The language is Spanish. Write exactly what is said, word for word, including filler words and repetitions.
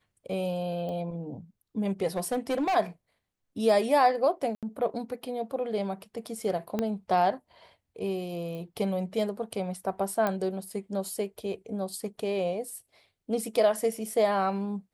em, me empiezo a sentir mal. Y hay algo, tengo un, pro- un pequeño problema que te quisiera comentar, eh, que no entiendo por qué me está pasando, no sé, no sé qué, no sé qué es, ni siquiera sé si sea, mm,